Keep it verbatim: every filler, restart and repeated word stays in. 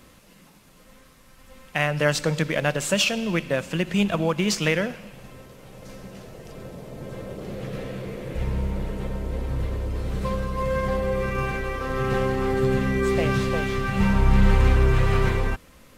And there's going to be another session with the Philippine awardees later.